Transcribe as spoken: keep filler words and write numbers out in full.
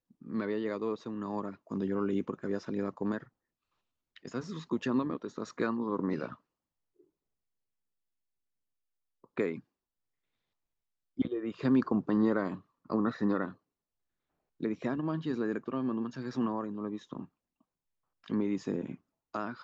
me había llegado hace una hora cuando yo lo leí porque había salido a comer. ¿Estás escuchándome o te estás quedando dormida? Ok. Y le dije a mi compañera, a una señora, le dije, ah, no manches, la directora me mandó un mensaje hace una hora y no lo he visto. Y me dice, ah,